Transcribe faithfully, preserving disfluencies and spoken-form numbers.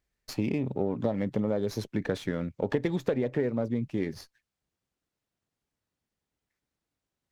Sí, o realmente no le hayas explicación. ¿O qué te gustaría creer más bien que es?